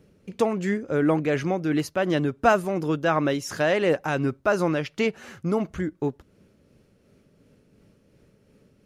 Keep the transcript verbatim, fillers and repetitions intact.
étendu euh, l'engagement de l'Espagne à ne pas vendre d'armes à Israël, à ne pas en acheter non plus au